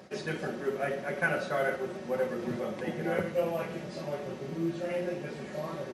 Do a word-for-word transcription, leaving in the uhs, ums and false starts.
It's a different group. I, I kind of started with whatever group I'm thinking of. You ever go like in something like the blues or anything, just for fun?